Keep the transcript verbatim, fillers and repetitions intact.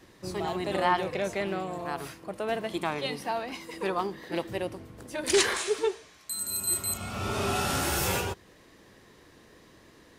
Suena muy raro. Yo creo que no... Raro. Corto verde. Quita verde. ¿Quién sabe? Pero vamos, me lo espero tú. Yo...